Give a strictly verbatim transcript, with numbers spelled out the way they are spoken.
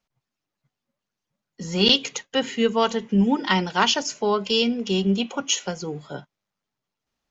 Seeckt befürwortet nun ein rasches Vorgehen gegen die Putschversuche.